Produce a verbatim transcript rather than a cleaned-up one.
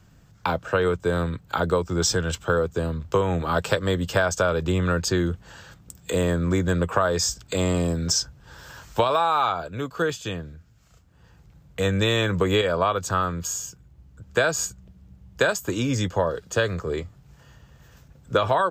I pray with them. I go through the sinner's prayer with them. Boom. I can maybe cast out a demon or two and lead them to Christ. And voila, new Christian. And then, but yeah, a lot of times that's, that's the easy part, technically. The hard